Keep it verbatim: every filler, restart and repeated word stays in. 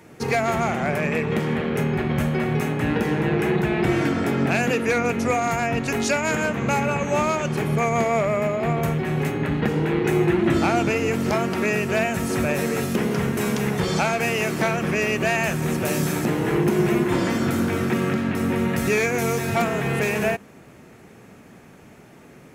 Sky. And if you try to jump out of waterfall, I'll be your confidence, baby. I'll be your confidence, baby. You confidence.